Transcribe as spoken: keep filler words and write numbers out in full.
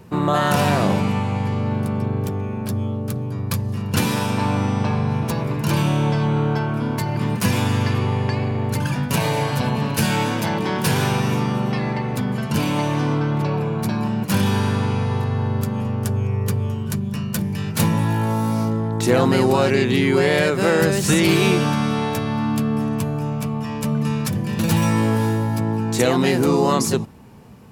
Mile. Tell me, what did you ever see? Tell me who I'm supposed